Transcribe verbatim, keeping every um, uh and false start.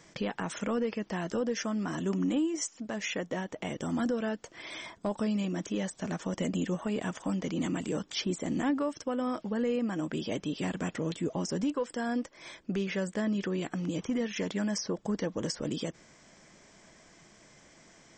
که افرادی که تعدادشان معلوم نیست به شدت ادامه دارد. آقای نعمتی از تلفات نیروهای افغان در این عملیات چیز نگفت، ولی منابع دیگر بر رادیو آزادی گفتند بیش از ده نیروی امنیتی در جریان سقوط ولسوالی